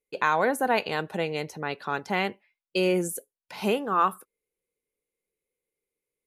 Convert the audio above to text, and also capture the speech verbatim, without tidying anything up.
the hours that I am putting into my content is paying off